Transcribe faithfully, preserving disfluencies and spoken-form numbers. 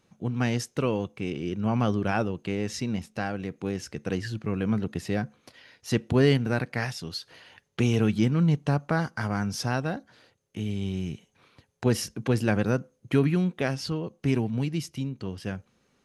un maestro que no ha madurado, que es inestable, pues, que trae sus problemas, lo que sea, se pueden dar casos, pero ya en una etapa avanzada, eh, pues, pues la verdad, yo vi un caso, pero muy distinto, o sea.